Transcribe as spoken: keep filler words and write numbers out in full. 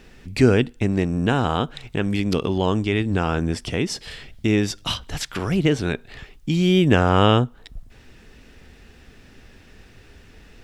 Good. And then na, and I'm using the elongated na in this case, is, oh, that's great, isn't it? I na.